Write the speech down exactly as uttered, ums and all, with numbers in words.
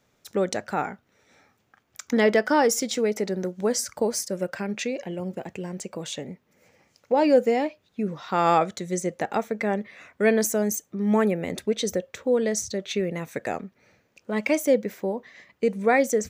explore Dakar. Now, Dakar is situated on the west coast of the country along the Atlantic Ocean. While you're there, you have to visit the African Renaissance Monument, which is the tallest statue in Africa. Like I said before, it rises